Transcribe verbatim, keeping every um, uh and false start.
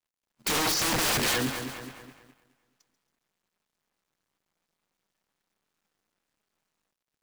Can you say that again?